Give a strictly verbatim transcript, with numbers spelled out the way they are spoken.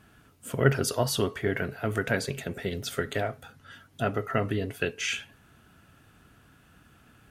Ford has also appeared in advertising campaigns for Gap, Abercrombie and Fitch.